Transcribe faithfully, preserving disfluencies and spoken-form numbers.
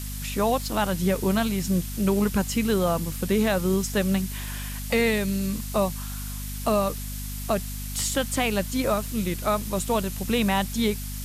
short, så var der de her underlige, sådan, nogle partiledere må få det her at vide stemning. Øhm, og, og, og så taler de offentligt om, hvor stort et problem er, at de ikke